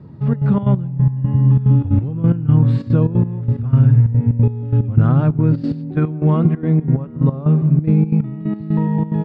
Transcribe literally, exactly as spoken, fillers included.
recalling a woman oh so fine, when I was still wondering what love means.